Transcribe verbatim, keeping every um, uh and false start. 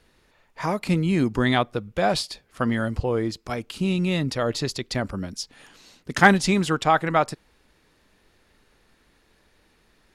How can you bring out the best from your employees by keying into artistic temperaments? The kind of teams we're talking about today